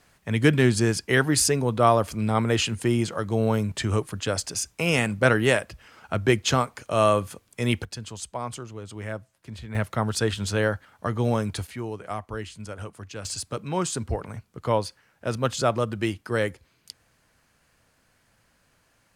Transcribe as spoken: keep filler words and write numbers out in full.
And the good news is every single dollar from the nomination fees are going to Hope for Justice. And better yet, a big chunk of any potential sponsors, as we have continue to have conversations there, are going to fuel the operations at Hope for Justice. But most importantly, because as much as I'd love to be Greg,